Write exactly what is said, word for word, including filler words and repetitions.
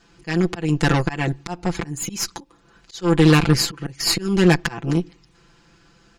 Vaticano para interrogar al Papa Francisco sobre la resurrección de la carne.